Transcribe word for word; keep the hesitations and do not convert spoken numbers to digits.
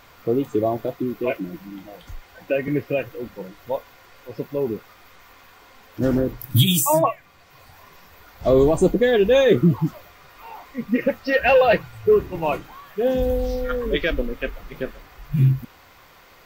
Politie, waarom gaat hij niet terug? Kijk in de strijd ook voor. Wat was dat nodig? Murmur. Jeez! Oh, oh was dat verkeerde? Nee! Je hebt je ally doodgemaakt! Nee! Ik heb hem, ik heb hem, ik heb hem.